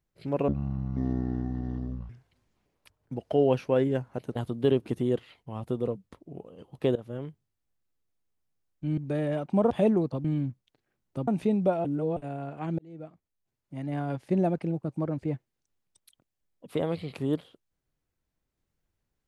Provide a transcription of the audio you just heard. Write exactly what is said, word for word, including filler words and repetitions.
تتمرن بقوة شوية، هت- هتتضرب كتير وهتضرب و- وكده، فاهم؟ مم، بتمرن حلو. طب مم. طب فين بقى اللي هو آه، اعمل ايه بقى؟ يعني فين الاماكن اللي ممكن اتمرن فيها؟ في أماكن كتير.